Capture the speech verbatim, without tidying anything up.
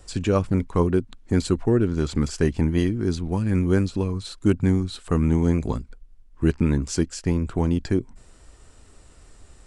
passage often quoted in support of this mistaken view is one in Winslow's Good News from New England, written in sixteen twenty-two.